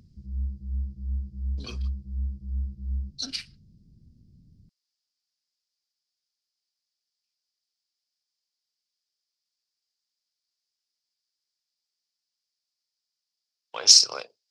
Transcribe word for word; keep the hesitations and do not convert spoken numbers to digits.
Ouais, c'est vrai.